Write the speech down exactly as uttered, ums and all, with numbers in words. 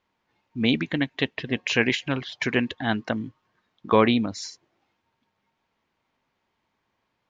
May be connected to the traditional student anthem Gaudeamus.